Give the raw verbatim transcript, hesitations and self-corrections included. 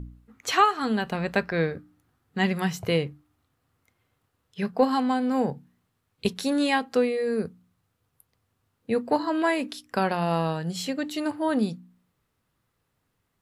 チャーハンが食べたくなりまして、横浜のエキニアという、横浜駅から西口の方に